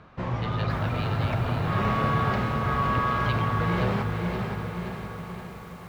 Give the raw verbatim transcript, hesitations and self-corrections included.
It's just amazing.